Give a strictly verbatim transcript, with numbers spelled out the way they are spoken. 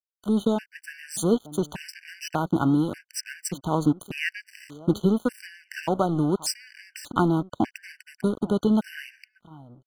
Ungefähr sechzigtausend starken Armee zwanzigtausend mit Hilfe von Zauberlotsen einer Pumpe über den Rhein.